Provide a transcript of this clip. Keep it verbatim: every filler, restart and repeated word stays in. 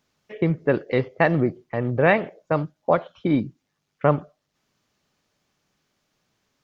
himself a sandwich and drank some hot tea from